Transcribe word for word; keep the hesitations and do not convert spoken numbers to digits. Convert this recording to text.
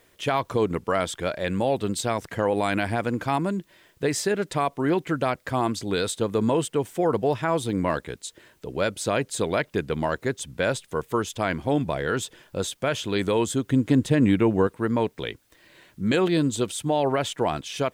Chalco, Nebraska, and Malden, South Carolina have in common? They sit atop Realtor dot com's list of the most affordable housing markets. The website selected the markets best for first-time homebuyers, especially those who can continue to work remotely. Millions of small restaurants shut